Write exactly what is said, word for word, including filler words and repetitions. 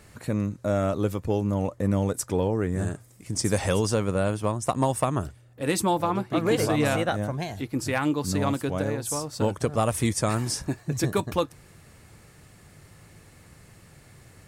Can uh, Liverpool in all, in all its glory, yeah. yeah. You can see the hills over there as well. Is that Moelfama? It is Moelfama. Oh, you really? Can see, uh, see that yeah. from here. You can see Anglesey North on a good Wales. day as well. So. Walked up that a few times. It's a good plug.